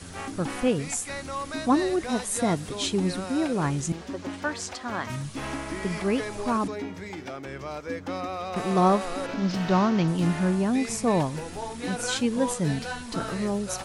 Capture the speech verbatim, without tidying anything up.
Her face, one would have said that she was realizing for the first time the great problem that love was dawning in her young soul as she listened to Earl's